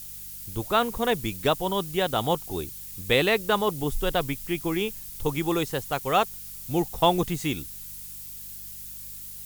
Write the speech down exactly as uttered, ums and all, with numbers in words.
দোকানখনে বিজ্ঞাপনত দিয়া দামতকৈ বেলেগ দামত বস্তু এটা বিক্ৰী কৰি ঠগিবলৈ চেষ্টা কৰাত মোৰ খং উঠিছিল।